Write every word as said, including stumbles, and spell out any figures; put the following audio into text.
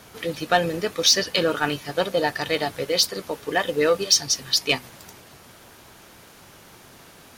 principalmente por ser el organizador de la carrera pedestre popular Beovia-San Sebastián.